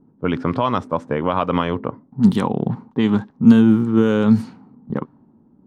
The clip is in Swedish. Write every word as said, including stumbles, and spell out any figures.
för att liksom ta nästa steg, vad hade man gjort då? Ja, det är nu... Eh, ja.